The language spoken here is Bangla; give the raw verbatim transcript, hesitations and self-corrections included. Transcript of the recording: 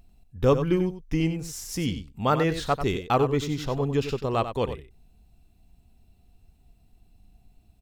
ডব্লিউ তিন সি মানের সাথে আরও বেশি সামঞ্জস্যতা লাভ করে।